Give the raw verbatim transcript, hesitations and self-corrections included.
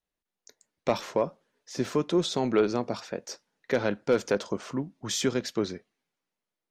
Parfois, ces photos semblent imparfaites, car elles peuvent être floues ou surexposées.